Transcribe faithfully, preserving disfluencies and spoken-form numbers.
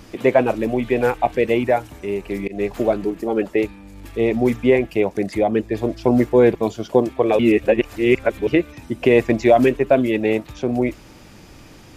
de ganarle muy bien a, a Pereira, eh, que viene jugando últimamente eh, muy bien, que ofensivamente son, son muy poderosos con, con la vida y que defensivamente también eh, son muy